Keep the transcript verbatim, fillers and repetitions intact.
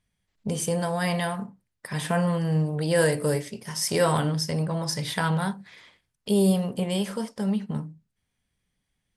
diciendo, bueno, cayó en un biodecodificación, no sé ni cómo se llama, y, y le dijo esto mismo.